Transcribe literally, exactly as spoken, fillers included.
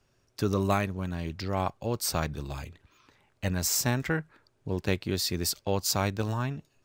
to the line when I draw outside the line. And a center will take you, see this outside the line,